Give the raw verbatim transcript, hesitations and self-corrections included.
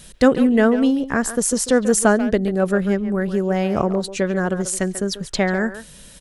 "Don't you know me?" asked the sister of the sun, bending over him where he lay, almost driven out of his senses with terror.